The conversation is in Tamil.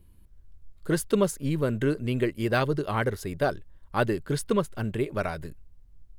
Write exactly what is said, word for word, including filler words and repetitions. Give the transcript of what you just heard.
கிறிஸ்துமஸ் ஈவ் அன்று நீங்கள் ஏதாவது ஆர்டர் செய்தால், அது கிறிஸ்துமஸ் அன்றே வராது.